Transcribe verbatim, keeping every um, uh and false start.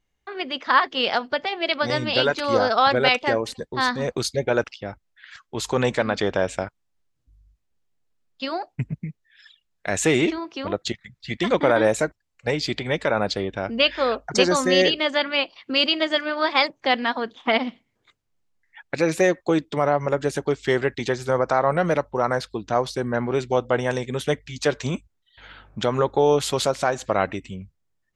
में दिखा के, अब पता है मेरे बगल नहीं, में एक गलत जो किया, और गलत बैठा। किया उसने हाँ हाँ। उसने उसने गलत किया। उसको नहीं करना चाहिए था ऐसा। क्यों? ऐसे ही, क्यों क्यों? मतलब चीटिंग चीटिंग को करा रहे ऐसा? नहीं, चीटिंग नहीं कराना चाहिए था। देखो अच्छा देखो, जैसे मेरी नजर में, मेरी नजर में वो हेल्प करना होता है। अच्छा जैसे कोई तुम्हारा मतलब जैसे कोई फेवरेट टीचर, जैसे मैं बता रहा हूँ ना, मेरा पुराना स्कूल था, उससे मेमोरीज बहुत बढ़िया, लेकिन उसमें एक टीचर थी जो हम लोग को सोशल साइंस पढ़ाती थी।